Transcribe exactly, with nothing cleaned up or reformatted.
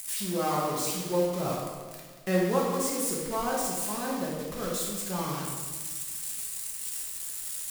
Two hours he woke up, and what was his surprise to find that the purse was gone.